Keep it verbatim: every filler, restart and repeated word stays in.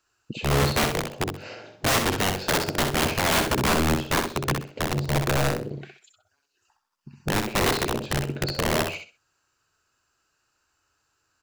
sur ça je retrouve. C'est bien que ça, ça peut changer de temps en temps. Ok, c'est continu, en tout cas ça marche.